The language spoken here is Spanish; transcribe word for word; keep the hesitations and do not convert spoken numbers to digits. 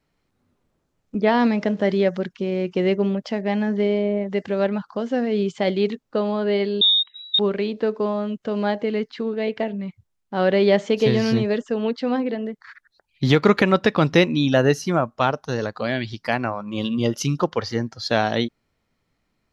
Ya me encantaría porque quedé con muchas ganas de, de probar más cosas y salir como del burrito con tomate, lechuga y carne. Ahora ya sé que hay Sí, un sí, sí. universo mucho más grande. Y yo creo que no te conté ni la décima parte de la comida mexicana, o ni el, ni el cinco por ciento. O sea, hay